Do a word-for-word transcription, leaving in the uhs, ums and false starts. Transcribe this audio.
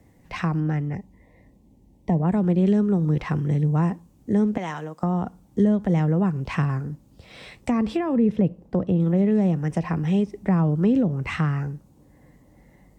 ทำมันอะแต่ว่าเราไม่ได้เริ่มลงมือทำเลยหรือว่าเริ่มไปแล้วแล้วก็เลิกไปแล้วระหว่างทางการที่เรารีเฟล็กตัวเองเรื่อยๆมันจะทำให้เราไม่หลงทาง